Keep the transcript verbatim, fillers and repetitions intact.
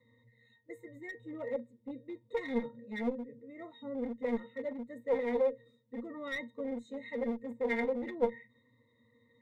بس بذات الوقت بيتهم، يعني بيروحوا مثلا حدا بيتصل عليه بيكون واعدكم بشي، حدا بيتصل عليه بيروح.